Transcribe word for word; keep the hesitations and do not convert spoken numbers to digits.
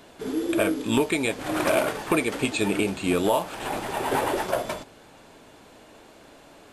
uh, looking at uh, putting a pigeon into your loft.